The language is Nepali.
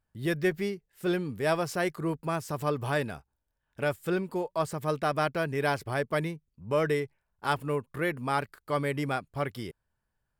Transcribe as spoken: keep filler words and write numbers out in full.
यद्यपि, फिल्म व्यावसायिक रूपमा सफल भएन र फिल्मको असफलताबाट निराश भए पनि बर्डे आफ्नो ट्रेडमार्क कमेडीमा फर्किए।